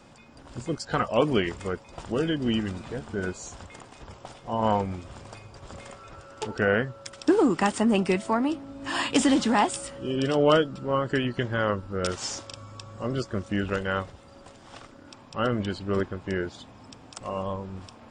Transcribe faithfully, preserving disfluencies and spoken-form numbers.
This looks kind of ugly, but where did we even get this? Um... Okay. Ooh, got something good for me? Is it a dress? You know what, Monica, you can have this. I'm just confused right now. I am just really confused. Um...